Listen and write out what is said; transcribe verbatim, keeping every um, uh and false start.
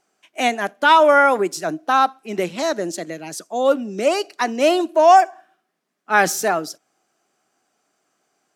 and a tower which is on top in the heavens, and let us all make a name for ourselves.